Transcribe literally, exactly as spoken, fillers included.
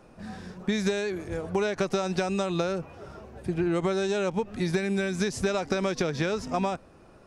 Biz de buraya katılan canlarla röportajlar yapıp izlenimlerinizi sizlere aktarmaya çalışacağız. Ama